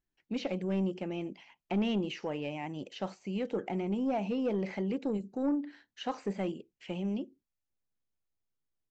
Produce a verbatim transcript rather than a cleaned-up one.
مش عدواني كمان، أناني شوية، يعني شخصيته الأنانية هي اللي خلته يكون شخص سيء، فاهمني؟